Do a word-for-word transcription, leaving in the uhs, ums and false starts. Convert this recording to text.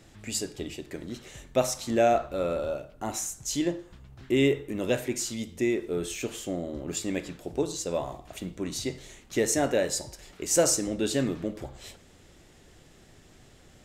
puisse être qualifié de comédie, parce qu'il a euh, un style et une réflexivité euh, sur son, le cinéma qu'il propose, à savoir un, un film policier, qui est assez intéressante. Et ça, c'est mon deuxième bon point.